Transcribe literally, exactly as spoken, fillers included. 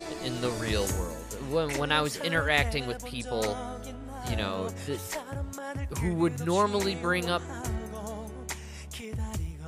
in the real world. When, when I was interacting with people, you know, th- who would normally bring up